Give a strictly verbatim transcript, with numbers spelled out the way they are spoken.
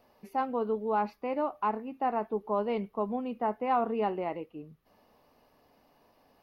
Izango dugu astero argitaratuko den komunitatea orrialdearekin.